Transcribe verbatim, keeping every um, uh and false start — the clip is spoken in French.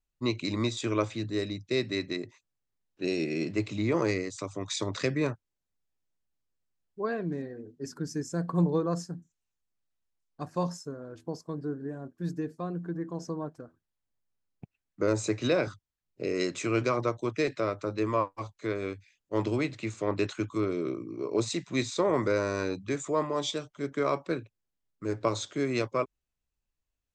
technique. Il mise sur la fidélité des, des, des, des clients et ça fonctionne très bien. Ouais, mais est-ce que c'est ça comme relation? À force, euh, je pense qu'on devient plus des fans que des consommateurs. Ben, c'est clair. Et tu regardes à côté, tu as, des marques euh, Android qui font des trucs euh, aussi puissants, ben, deux fois moins cher que, que Apple. Mais parce qu'il n'y a pas